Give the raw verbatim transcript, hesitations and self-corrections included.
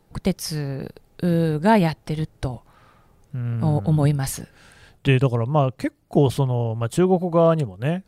国鉄がやってると思います。でだからまあ結構その、まあ、中国側にもね